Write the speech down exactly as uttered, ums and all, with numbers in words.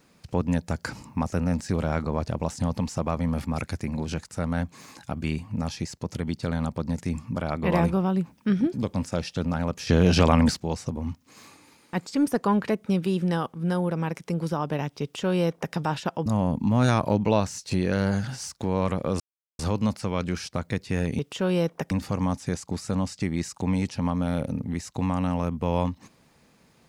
spodne, tak má tendenciu reagovať a vlastne o tom sa bavíme v marketingu, že chceme, aby naši spotrebitelia na podnety reagovali. Reagovali. Mhm. Dokonca ešte najlepšie želaným spôsobom. A čím sa konkrétne vy v, ne- v neuromarketingu zaoberáte? Čo je taká vaša oblasť? No, moja oblasť je skôr zhodnocovať už také tie čo je tak... informácie, skúsenosti, výskumy, čo máme vyskúmané, lebo